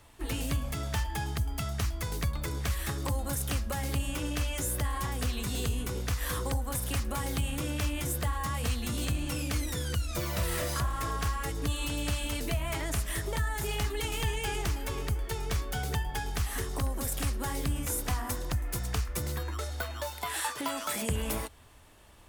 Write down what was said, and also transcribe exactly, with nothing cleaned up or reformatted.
У баскетболиста Ильи, у баскетболиста Ильи от небес до земли. У баскетболиста любви.